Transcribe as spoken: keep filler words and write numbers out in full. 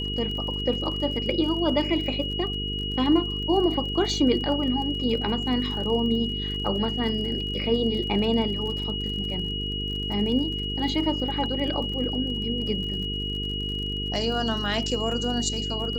أكتر فأكتر فأكتر، فتلاقيه هو دخل في حتّة فاهمة، هو ما فكّرش من الأول إن هو ممكن يبقى مثلًا حرامي أو مثلًا يخيّن الأمانة اللي هو اتحط في مكانها، فاهماني؟ فأنا شايفة الصراحة دور الأب والأم مهم جدًا. ايوه انا معاكي برضو، انا شايفه برضو